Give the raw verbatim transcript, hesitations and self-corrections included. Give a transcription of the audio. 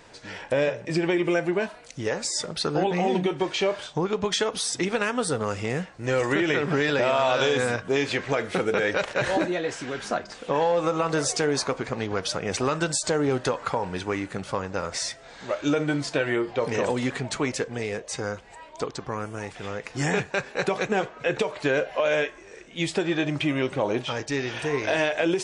Uh, is it available everywhere? Yes, absolutely. All, all the good bookshops? All the good bookshops, even Amazon, I hear. No, really? Really? Ah, uh, there's, yeah. there's your plug for the day. Or the L S E website. Or the London Stereoscopic Company website, yes. London Stereo dot com is where you can find us. Right, London Stereo dot com. Yeah, or you can tweet at me at uh, Doctor Brian May, if you like. Yeah. Doc now, uh, Doctor, uh, you studied at Imperial College. I did, indeed. Uh, a